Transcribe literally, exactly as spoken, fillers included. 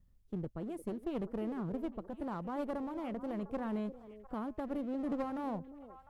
இந்த பையன் செல்ஃபி எடுக்கிறேன்னு அருவி பக்கத்துல அபாயகரமான இடத்துல நிக்கிறானே, கால் தவறி வீழ்ந்துடுவானோ?